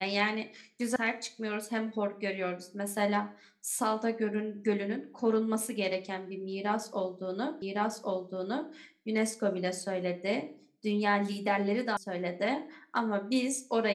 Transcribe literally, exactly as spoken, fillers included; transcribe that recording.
Yani güzel sahip çıkmıyoruz hem hor görüyoruz. Mesela Salda Gölün, Gölü'nün korunması gereken bir miras olduğunu, miras olduğunu UNESCO bile söyledi. Dünya liderleri de söyledi. Ama biz orayı